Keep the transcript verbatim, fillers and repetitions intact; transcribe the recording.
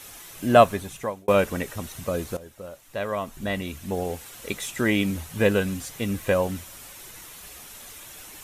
love is a strong word when it comes to Bozo, but there aren't many more extreme villains in film.